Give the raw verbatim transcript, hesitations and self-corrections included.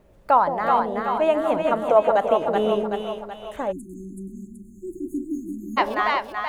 ก่อนหน้านี้ก็ยังเห็นทำตัวปกติดีใครแบบนั้น